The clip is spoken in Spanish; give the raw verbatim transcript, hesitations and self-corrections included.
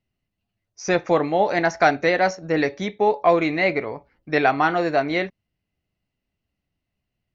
Se formó en las canteras del equipo aurinegro de la mano de Daniel